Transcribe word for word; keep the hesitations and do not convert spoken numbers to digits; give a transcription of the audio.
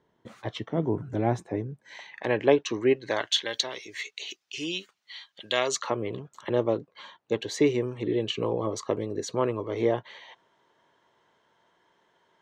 at Chicago the last time, and I'd like to read that letter. If he does come in, I never get to see him. He didn't know I was coming this morning over here.